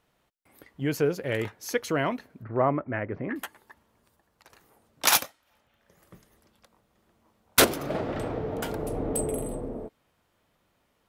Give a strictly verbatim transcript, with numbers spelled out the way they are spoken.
Uses a six round drum magazine.